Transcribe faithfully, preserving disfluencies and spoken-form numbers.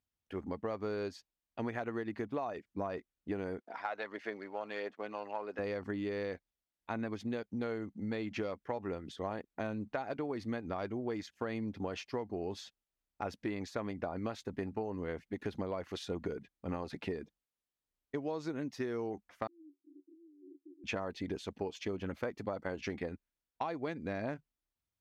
two of my brothers, and we had a really good life. Like, you know, had everything we wanted, went on holiday every year, and there was no, no major problems, right? And that had always meant that I'd always framed my struggles as being something that I must have been born with because my life was so good when I was a kid. It wasn't until I found a charity that supports children affected by parents drinking, I went there